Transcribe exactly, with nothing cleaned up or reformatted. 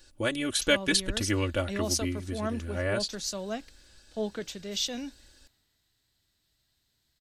When do you expect this years. particular doctor I also will be performed visited? with I Walter Solek, polka tradition,